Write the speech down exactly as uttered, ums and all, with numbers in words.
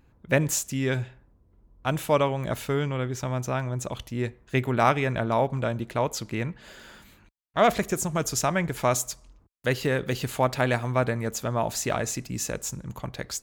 wenn es die Anforderungen erfüllen oder wie soll man sagen, wenn es auch die Regularien erlauben, da in die Cloud zu gehen. Aber vielleicht jetzt nochmal zusammengefasst, welche, welche Vorteile haben wir denn jetzt, wenn wir auf C I C D setzen im Kontext